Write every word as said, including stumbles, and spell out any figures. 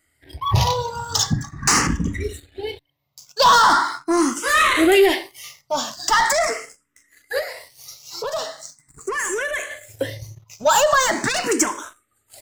Udah ya. Captain. What? What? Why am I a baby dog?